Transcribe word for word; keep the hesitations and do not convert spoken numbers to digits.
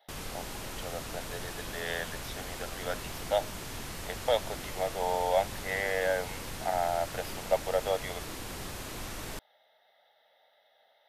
ho cominciato a prendere delle lezioni da privatista e poi ho continuato anche a, presso un laboratorio